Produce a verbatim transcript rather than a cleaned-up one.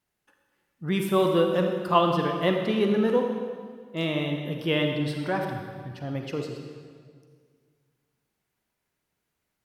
Refill the em- columns that are empty in the middle, and again, do some drafting and try and make choices.